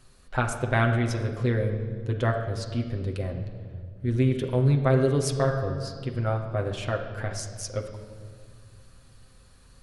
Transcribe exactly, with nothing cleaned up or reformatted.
Past the boundaries of the clearing, the darkness deepened again, relieved only by little sparkles given off by the sharp crests of